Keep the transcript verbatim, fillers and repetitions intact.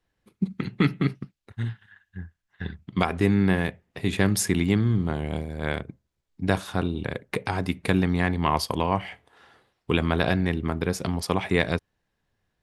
بعدين آه، هشام سليم آه، دخل، قعد يتكلم يعني مع صلاح، ولما لقى ان المدرسة، اما صلاح يأس